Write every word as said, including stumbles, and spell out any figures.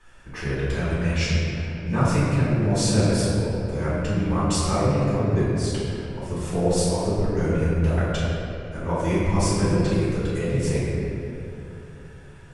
clear determination. Nothing can be more serviceable than to be once thoroughly convinced of the force of the Pyrrhonian doubt, and of the impossibility that anything